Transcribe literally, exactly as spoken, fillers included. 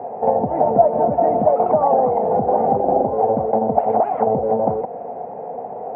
Respect to the D J Charlie.